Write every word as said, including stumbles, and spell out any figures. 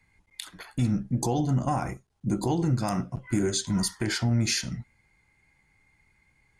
In "GoldenEye", the Golden Gun appears in a special mission.